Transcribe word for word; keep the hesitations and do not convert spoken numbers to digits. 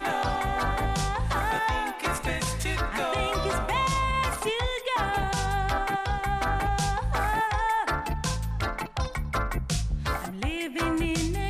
I'm living in a